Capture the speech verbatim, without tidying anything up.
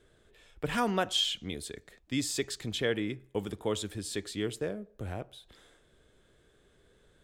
But how much music? These six concerti over the course of his six years there, perhaps?